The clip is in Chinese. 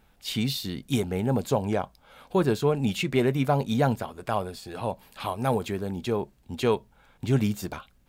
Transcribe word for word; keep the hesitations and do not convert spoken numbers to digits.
其实也没那么重要，或者说你去别的地方一样找得到的时候，好，那我觉得你就你就你就离职吧，